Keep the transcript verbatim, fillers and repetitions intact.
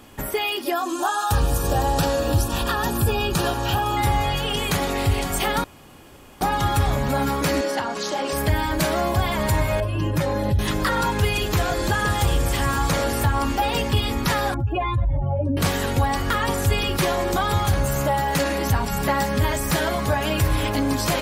See your monsters, I see your pain. Tell problems, I'll chase them away. I'll be your lighthouse, I'll make it okay. When I see your monsters, I'll stand there so brave and chase.